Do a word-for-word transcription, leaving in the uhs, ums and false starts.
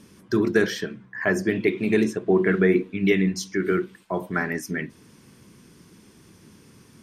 Doordarshan has been technically supported by Indian Institute of Management.